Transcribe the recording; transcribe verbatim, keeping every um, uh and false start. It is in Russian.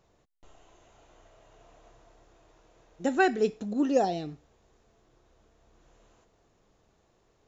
давай блядь погуляем